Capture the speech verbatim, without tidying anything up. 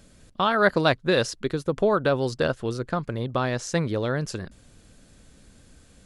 I recollect this because the poor devil's death was accompanied by a singular incident.